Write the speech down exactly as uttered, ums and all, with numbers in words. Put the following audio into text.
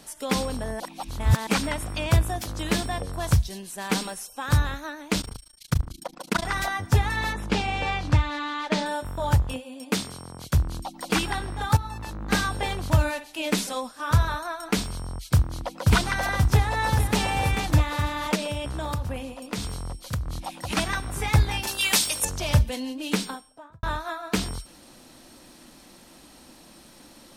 Let's go in my life now, and there's answers to the questions I must find. But I just cannot afford it, even though I've been working so hard. And I just cannot ignore it, and I'm telling you it's tearing me apart.